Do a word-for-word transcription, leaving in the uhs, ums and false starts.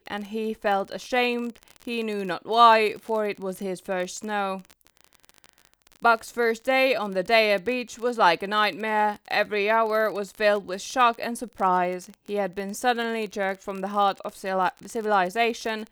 and he felt ashamed, he knew not why, for it was his first snow. Buck's first day on the Daya beach was like a nightmare. Every hour was filled with shock and surprise. He had been suddenly jerked from the heart of civilization